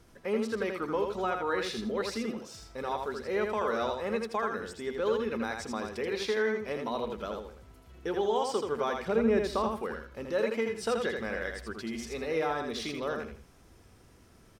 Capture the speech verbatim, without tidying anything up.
aims to make remote collaboration more seamless and offers A F R L and its partners the ability to maximize data sharing and model development. It will also provide cutting-edge software and dedicated subject matter expertise in A I and machine learning.